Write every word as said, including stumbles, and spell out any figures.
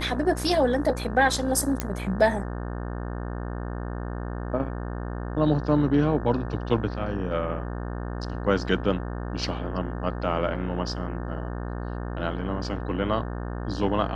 حبيبك فيها، ولا انت بتحبها عشان مثلا انت بتحبها؟ آه، انا مهتم بيها، وبرضه الدكتور بتاعي آه، كويس جدا. بيشرح لنا مادة على انه مثلا آه، يعني علينا مثلا كلنا الزملاء